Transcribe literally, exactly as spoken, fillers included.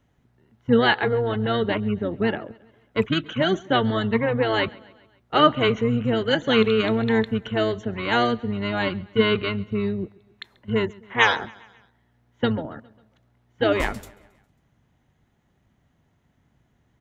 to let everyone know that he's a widow. If he kills someone, they're gonna be like, okay, so he killed this lady, I wonder if he killed somebody else, and they might dig into his past some more. So yeah.